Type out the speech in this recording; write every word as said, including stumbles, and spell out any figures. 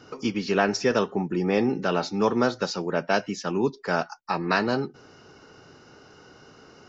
i vigilància del compliment de les normes de seguretat i salut que emanen